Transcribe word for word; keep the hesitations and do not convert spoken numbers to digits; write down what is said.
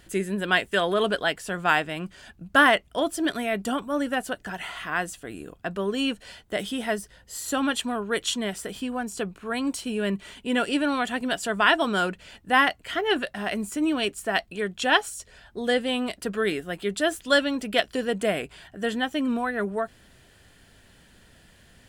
seasons, it might feel a little bit like surviving, but ultimately, I don't believe that's what God has for you. I believe that he has so much more richness that he wants to bring to you. And, you know, even when we're talking about survival mode, that kind of uh, insinuates that you're just living to breathe. Like you're just living to get through the day. There's nothing more you're working